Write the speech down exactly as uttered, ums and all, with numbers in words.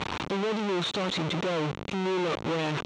The weather was starting to go, he knew not where.